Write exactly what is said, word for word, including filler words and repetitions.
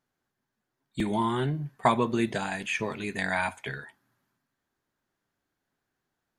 Yuan probably died shortly thereafter.